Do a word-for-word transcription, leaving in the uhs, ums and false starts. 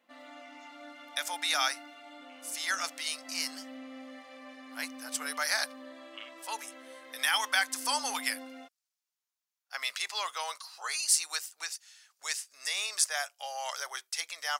F O B I, fear of being in, right? That's what everybody had. Phobia. And now we're back to FOMO again. I mean, people are going crazy with with with names that are that were taken down